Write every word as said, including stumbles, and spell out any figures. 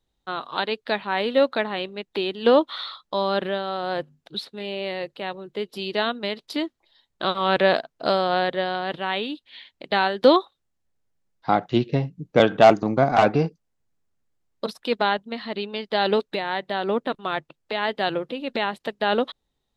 हाँ, और एक कढ़ाई लो, कढ़ाई में तेल लो। और अ, उसमें क्या बोलते हैं, जीरा मिर्च और और अ, राई डाल दो। हाँ ठीक है, कर डाल दूंगा। आगे? उसके बाद में हरी मिर्च डालो, प्याज डालो, टमाटर, प्याज डालो, ठीक है, प्याज तक डालो।